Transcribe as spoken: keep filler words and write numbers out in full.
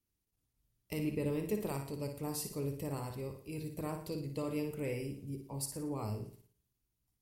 È liberamente tratto dal classico letterario "Il ritratto di Dorian Gray" di Oscar Wilde.